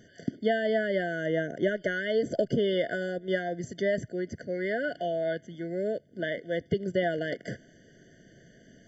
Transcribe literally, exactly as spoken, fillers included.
Yeah, yeah, yeah, yeah, yeah, guys. Okay, um, yeah, we suggest going to Korea or to Europe, like where things there are like